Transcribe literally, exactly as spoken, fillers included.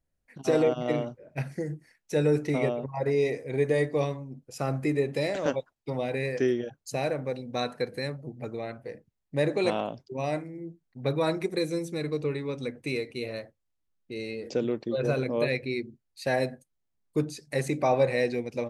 चलो हाँ फिर चलो ठीक है, हाँ तुम्हारे हृदय को हम शांति देते हैं और तुम्हारे ठीक है। सार अपन बात करते हैं भगवान पे। मेरे को लगता हाँ है भगवान भगवान की प्रेजेंस मेरे को थोड़ी बहुत लगती है कि है, कि चलो ठीक है। ऐसा लगता और है कि शायद कुछ ऐसी पावर है जो मतलब